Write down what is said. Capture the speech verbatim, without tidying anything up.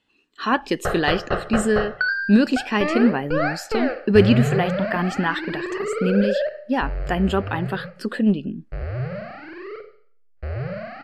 hart jetzt vielleicht auf diese Möglichkeit hinweisen musste, über die du vielleicht noch gar nicht nachgedacht hast, nämlich, ja, deinen Job einfach zu kündigen.